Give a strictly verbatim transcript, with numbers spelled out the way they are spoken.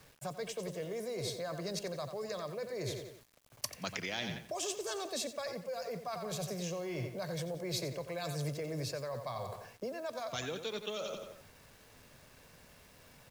Θα παίξει το Βικελίδης για να πηγαίνεις και με τα πόδια να βλέπεις. Μακριά είναι. Πόσες πιθανότητες υπά, υπά, υπάρχουν σε αυτή τη ζωή να χρησιμοποιήσει το Κλεάνθης Βικελίδης έδρα ο ΠΑΟΚ? Είναι ένα... Παλιότερο το...